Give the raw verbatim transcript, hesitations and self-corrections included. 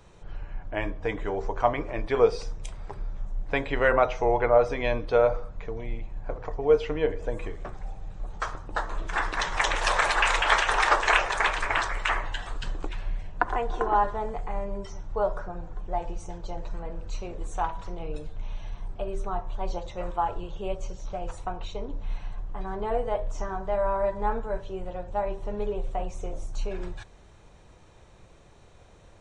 And thank you all for coming. And Dilys, thank you very much for organising, and uh, can we have a couple of words from you? Thank you. Thank you, Ivan, and welcome, ladies and gentlemen, to this afternoon. It is my pleasure to invite you here to today's function, and I know that um, there are a number of you that are very familiar faces to